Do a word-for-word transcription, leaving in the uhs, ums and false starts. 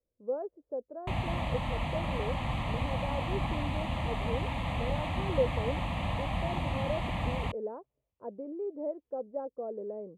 वर्ष सतराशे एकाहत्तर में महादाजी शिंदेच्या अधीन मराठा लोकनि उत्तर भारत घुरि एला आ दिल्ली धरि कब्जा क लेलनि।